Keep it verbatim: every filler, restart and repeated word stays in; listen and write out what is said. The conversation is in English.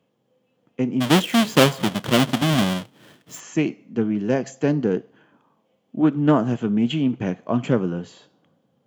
An industry source who declined to be named said the relaxed standard would not have a major impact on travellers